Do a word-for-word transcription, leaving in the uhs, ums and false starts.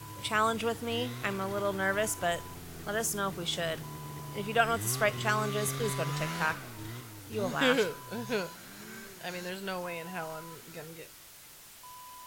challenge with me. I'm a little nervous, but let us know if we should. And if you don't know what the Sprite challenge is, please go to TikTok. You will laugh. I mean, there's no way in hell I'm gonna get